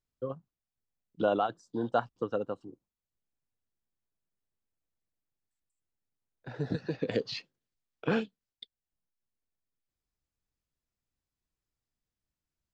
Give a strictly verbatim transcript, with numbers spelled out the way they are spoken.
أيوة. لا العكس، اتنين تحت وثلاثة فوق. ماشي.